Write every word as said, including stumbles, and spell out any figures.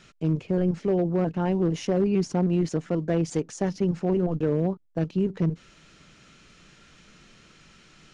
In Killing Floor Work I will show you some useful basic setting for your door, that you can